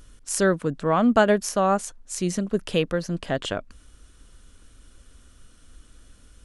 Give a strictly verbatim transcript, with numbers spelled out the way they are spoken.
Serve with drawn buttered sauce, seasoned with capers and ketchup.